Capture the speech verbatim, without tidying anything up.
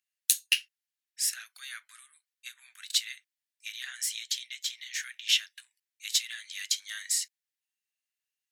Saako ya bururu ebumburikire eri ahansi y'ekindi ekiine enshondo ishatu eky'erangi ya kinyaatsi.